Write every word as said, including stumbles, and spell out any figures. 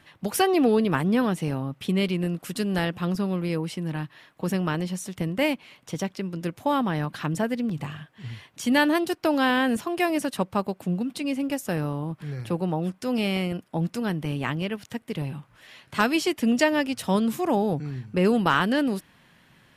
목사님, 오은님 안녕하세요. 비 내리는 궂은 날 방송을 위해 오시느라 고생 많으셨을 텐데 제작진분들 포함하여 감사드립니다. 음. 지난 한 주 동안 성경에서 접하고 궁금증이 생겼어요. 네. 조금 엉뚱해, 엉뚱한데 양해를 부탁드려요. 다윗이 등장하기 전후로 음. 매우 많은 우...